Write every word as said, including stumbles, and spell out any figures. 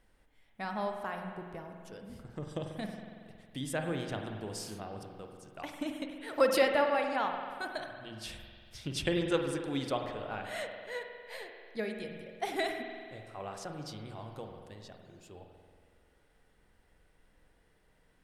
然后发音不标准。鼻塞会影响这么多事吗？我怎么都不知道。我觉得我有。你确你确定这不是故意装可爱？有一点点。欸，好啦，上一集你好像跟我们分享，就是说，